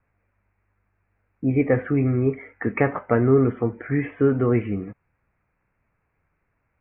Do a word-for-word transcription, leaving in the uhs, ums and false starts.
Il est à souligner que quatre panneaux ne sont plus ceux d'origine.